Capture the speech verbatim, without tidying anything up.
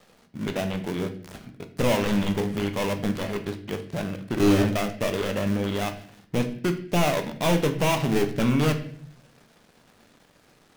mitä niin kuin just Trollin niin kuin viikonlopun kehitys just sen kykyjen mm. kanssa oli edennyt. Ja, ja sitten tämä auton vahvuus,